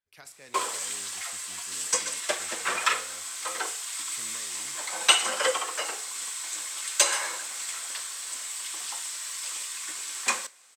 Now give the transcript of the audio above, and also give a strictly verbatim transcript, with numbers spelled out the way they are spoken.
Cascading Bay is a system to, to me,